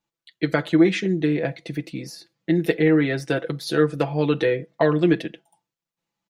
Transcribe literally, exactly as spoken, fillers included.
Evacuation day activities in the areas that observe the holiday are limited.